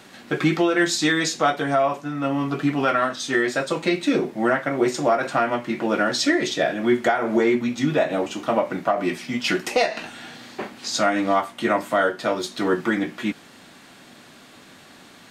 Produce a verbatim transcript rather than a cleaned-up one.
The people that are serious about their health and the, the people that aren't serious, that's okay too. We're not going to waste a lot of time on people that aren't serious yet. And we've got a way we do that now, which will come up in probably a future tip. Signing off, get on fire, tell the story, bring the people.